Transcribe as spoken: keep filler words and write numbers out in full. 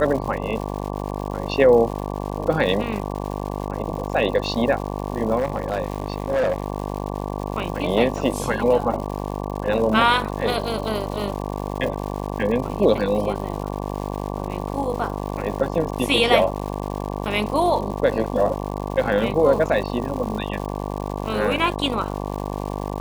ก็เป็นหอยหอยเชลล์ก็หอยหอยที่ใส่กับชีสอ่ะลืมแล้วว่าหอยอะไรไม่รู้หอยที่ใส่ชีสหอยนางรมอ่ะหอยนางรมอ่ะเออเออเออเออหอยแมงคู่กับหอยนางรมอ่ะหอยแมงคู่ป่ะหอยต้องจิ้มสีเขียวหอยแมงคู่เปลือกเขียวๆเป็นหอยแมงคู่แล้วก็ใส่ชีสข้างบนอะไรเงี้ยเออน่ากินว่ะ